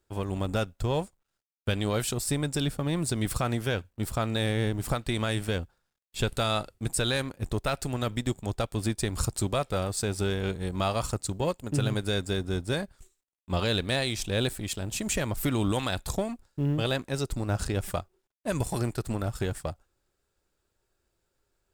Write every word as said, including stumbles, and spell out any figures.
אבל הוא מדד טוב, ואני אוהב שעושים את זה לפעמים, זה מבחן עיוור, מבחן, מבחן טעימה עיוור. שאתה מצלם את אותה תמונה בדיוק מאותה פוזיציה עם חצובה, אתה עושה איזה מערך חצובות, מצלם את זה, את זה, את זה, את זה, מראה למאה איש, לאלף איש, לאנשים שהם אפילו לא מהתחום, מראה להם איזה תמונה הכי יפה. הם בוחרים את התמונה הכי יפה.